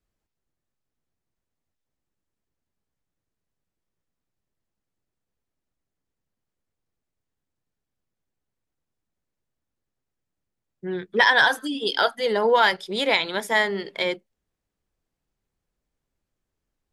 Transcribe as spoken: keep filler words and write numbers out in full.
مم. لا انا قصدي قصدي اللي هو كبيرة، يعني مثلا آه،